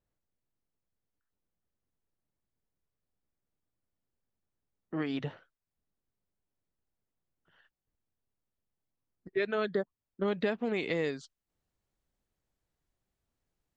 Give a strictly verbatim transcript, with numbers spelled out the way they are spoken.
Read. Yeah, no, it de no, it definitely is.